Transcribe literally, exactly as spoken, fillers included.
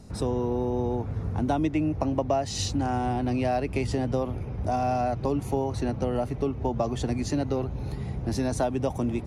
So, ang dami ding pangbabash na nangyari kay Senador uh, Tulfo, Senator Raffy Tulfo bago siya naging senador, na sinasabi daw convict,